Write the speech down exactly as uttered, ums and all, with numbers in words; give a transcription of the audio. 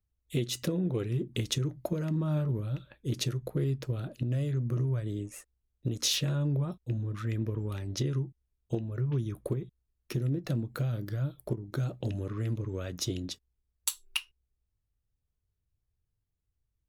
Ekitongore ekirikukora amaarwa ekirikwetwa Nile Breweries nikishangwa omu rurembo rwa Njeru omuri Buikwe kiromita mukaaga kuruga omu rurembo rwa Jinja.